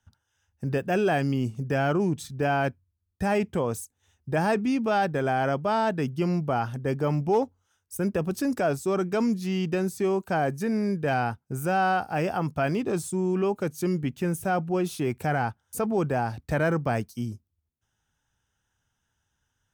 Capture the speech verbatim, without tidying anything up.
da Ɗanlami da Ruth da Titus da Habiba da Laraba da Gimba da Gambo sun tafi cin kasuwar Gamji don siyo kajin da za a yi amfani da su lokacin bikin sabuwar shekara saboda tarar baƙi.